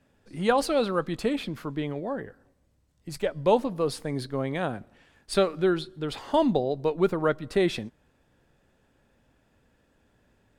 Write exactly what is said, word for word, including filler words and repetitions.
He also has a reputation for being a warrior. He's got both of those things going on. So there's there's humble, but with a reputation.